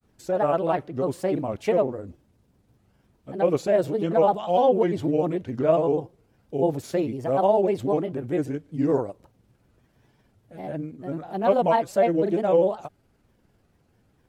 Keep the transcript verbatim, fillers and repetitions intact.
said, I'd like to go see my children. And Mother says, well, you know, I've always wanted to go overseas. I've always wanted to visit Europe. And, and another might say, well, you know,